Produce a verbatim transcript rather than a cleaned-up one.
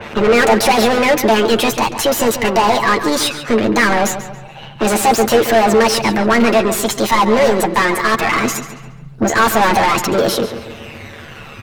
An amount of Treasury notes bearing interest at two cents per day on each one hundred dollars as a substitute for as much of the one hundred sixty-five millions of bonds authorized was also authorized to be issued.